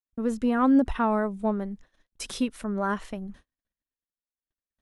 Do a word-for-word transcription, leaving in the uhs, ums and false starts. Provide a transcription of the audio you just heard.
It was beyond the power of woman to keep from laughing.